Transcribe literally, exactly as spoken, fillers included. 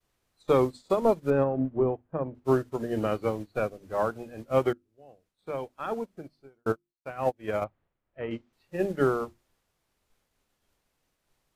So some of them will come through for me in my Zone seven garden and others won't. So I would consider salvia a tender